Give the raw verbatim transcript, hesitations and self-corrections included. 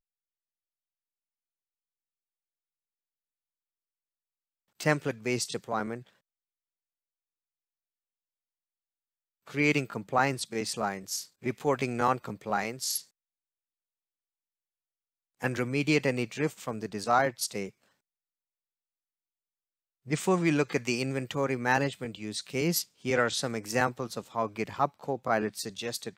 template-based deployment, creating compliance baselines, reporting non-compliance, and remediate any drift from the desired state. Before we look at the inventory management use case, here are some examples of how GitHub Copilot suggested